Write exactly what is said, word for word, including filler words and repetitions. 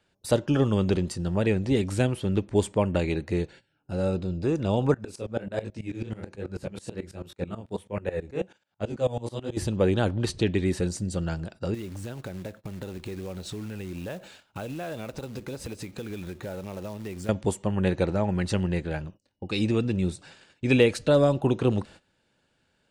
Circular ஒன்று வந்துருந்துச்சு. இந்த மாதிரி வந்து எக்ஸாம்ஸ் வந்து போஸ்ட்பாண்ட் ஆகியிருக்கு. அதாவது வந்து நவம்பர் டிசம்பர் ரெண்டாயிரத்தி இருபது நடக்கிற இந்த செமஸ்டர் எக்ஸாம்ஸ்க்கு எல்லாம் போஸ்ட்பாண்ட் ஆகிருக்கு. அதுக்கு அவங்க சொன்ன ரீசன் பார்த்தீங்கன்னா அட்மினிஸ்ட்ரேட்டிவ் ரீசன்ஸ்ன்னு சொன்னாங்க. அதாவது எக்ஸாம் கண்டக்ட் பண்ணுறதுக்கு எதுவான சூழ்நிலை இல்லை, அதில் அதை நடத்துறதுக்கு சில சிக்கல்கள் இருக்குது, அதனால தான் வந்து எக்ஸாம் போஸ்ட்பான் பண்ணியிருக்கிறதா அவங்க மென்ஷன் பண்ணியிருக்கிறாங்க. ஓகே, இது வந்து நியூஸ். இதில் எக்ஸ்ட்ராவாக கொடுக்குற முக்